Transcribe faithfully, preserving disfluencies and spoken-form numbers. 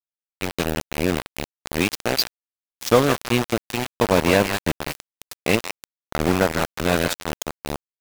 Vistas solo ciento cinco variables de E, algunas relacionadas con